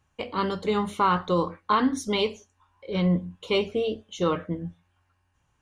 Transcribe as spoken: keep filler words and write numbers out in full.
Hanno trionfato Anne Smith e Kathy Jordan.